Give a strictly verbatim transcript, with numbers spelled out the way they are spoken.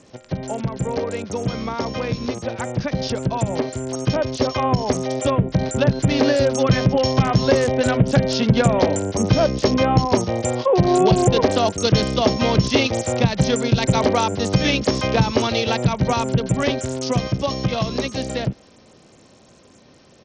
On my road ain't going my way, nigga, I cut you off. I cut you off. So let me live on that four five live, and I'm touching y'all. I'm touching y'all. What's the talk of the sophomore jinx? Got jury like I robbed the Sphinx. Got money like I robbed the Brinks. Truck fuck y'all niggas that